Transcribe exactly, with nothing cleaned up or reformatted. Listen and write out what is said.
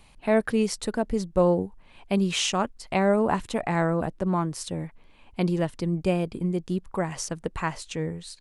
Heracles took up his bow, and he shot arrow after arrow at the monster, and he left him dead in the deep grass of the pastures.